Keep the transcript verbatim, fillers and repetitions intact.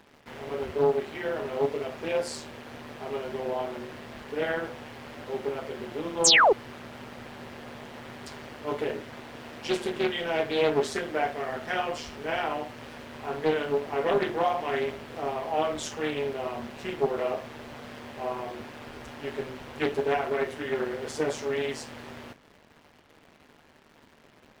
I'm going to go over here, I'm going to open up this, I'm going to go on there, open up into Google. Okay, just to give you an idea, we're sitting back on our couch. Now, I'm going to, I've already brought my uh, on-screen um, keyboard up. Um, you can get to that right through your accessories.